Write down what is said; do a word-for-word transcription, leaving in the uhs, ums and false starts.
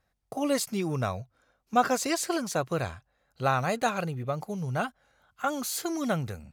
कलेजनि उनाव माखासे सोलोंसाफोरा लानाय दाहारनि बिबांखौ नुना आं सोमोनांदों!